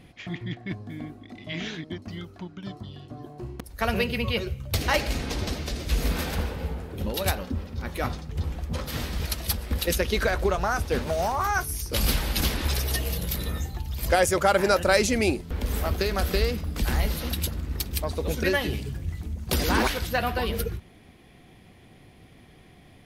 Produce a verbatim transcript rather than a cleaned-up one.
Eu tenho um probleminha. Calango, vem aqui, vem aqui. Ai! Boa, garoto. Aqui, ó. Esse aqui é a cura master? Nossa! Cara, esse é o cara vindo atrás de mim. Matei, matei. Nice. Nossa, tô, tô com três. Relaxa, o Zerão tá indo.